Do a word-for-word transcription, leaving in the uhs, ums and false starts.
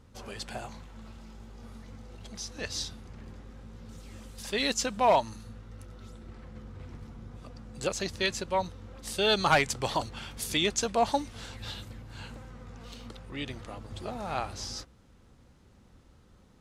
Where's pal? What's this? Theatre bomb. Does that say theatre bomb? Thermite bomb. Theatre bomb? Reading problems. Ah.